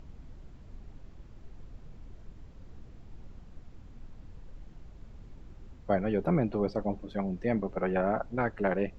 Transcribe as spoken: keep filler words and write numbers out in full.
Bueno, yo también tuve esa confusión un tiempo, pero ya la aclaré.